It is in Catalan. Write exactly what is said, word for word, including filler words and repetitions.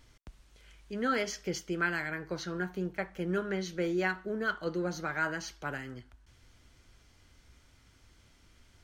I no és que estimara gran cosa una finca que només veia una o dues vegades per any.